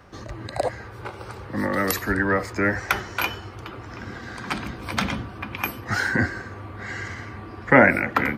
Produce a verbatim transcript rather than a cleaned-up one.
I know that was pretty rough there. Probably not good.